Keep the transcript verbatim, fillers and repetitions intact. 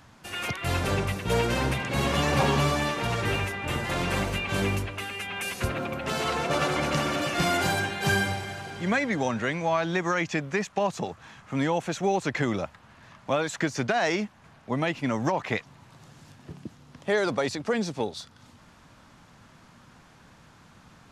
You may be wondering why I liberated this bottle from the office water cooler. Well, it's because today we're making a rocket. Here are the basic principles.